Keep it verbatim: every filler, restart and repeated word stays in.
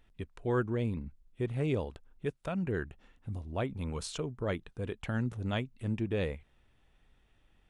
It poured rain, it hailed, it thundered, and the lightning was so bright that it turned the night into day.